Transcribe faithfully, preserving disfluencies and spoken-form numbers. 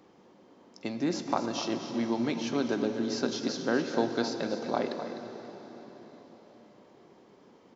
In this partnership, we will make sure that the research is very focused and applied.